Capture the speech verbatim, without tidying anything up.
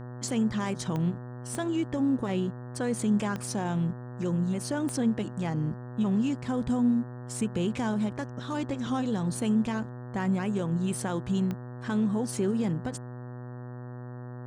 性太重，生於冬季，在性格上容易相信別人，勇於溝通，是比較吃得開的開朗性格，但也容易受騙，幸好小人不